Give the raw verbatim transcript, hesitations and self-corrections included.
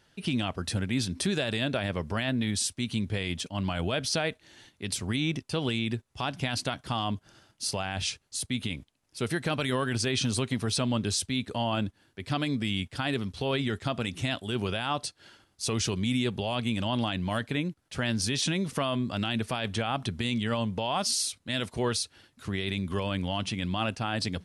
speaking opportunities. And to that end, I have a brand new speaking page on my website. It's read to lead podcast dot com slash speaking. So if your company or organization is looking for someone to speak on becoming the kind of employee your company can't live without, social media, blogging, and online marketing, transitioning from a nine to five job to being your own boss, and of course, creating, growing, launching, and monetizing a